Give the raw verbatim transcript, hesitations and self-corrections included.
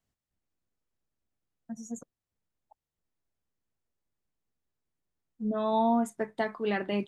Entonces, no, espectacular. De hecho,